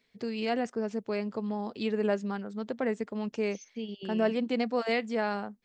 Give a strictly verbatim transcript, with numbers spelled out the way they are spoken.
tu vida las cosas se pueden como ir de las manos. ¿No te parece como que cuando Sí, alguien tiene poder ya